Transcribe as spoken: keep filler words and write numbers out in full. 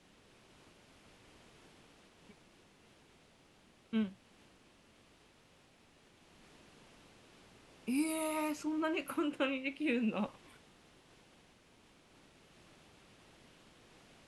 うん。ええ、そんなに簡単にできるんだ。